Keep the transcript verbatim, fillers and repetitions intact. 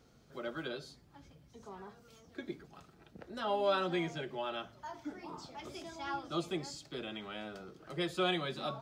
Whatever it is. Iguana. Could be iguana. No, I don't think it's an iguana. Those things spit anyway. Okay, so anyways, uh,